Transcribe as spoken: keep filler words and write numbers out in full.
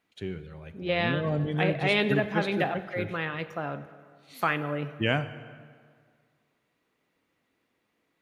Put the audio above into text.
too. They're like, "Well, you Yeah, know, I mean, I they're I just ended they're up just having your to upgrade pictures." my iCloud finally. Yeah.